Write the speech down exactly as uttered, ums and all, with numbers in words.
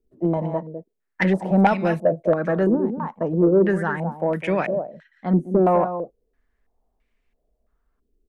And I just came up with the Joy by Design, that you were designed for joy. And so